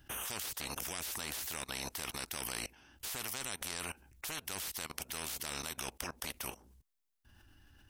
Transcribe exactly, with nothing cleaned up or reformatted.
hosting własnej strony internetowej, serwera gier czy dostęp do zdalnego pulpitu.